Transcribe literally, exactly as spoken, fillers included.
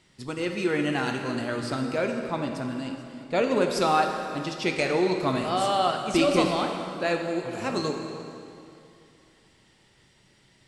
Whenever you're in an article in Herald Sun, go to the comments underneath. Go to the website and just check out all the comments. Oh, is yours online? They will have a look.